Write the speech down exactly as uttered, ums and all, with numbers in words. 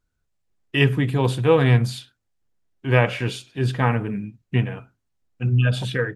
If we kill civilians, that's just is kind of an, you know, a necessary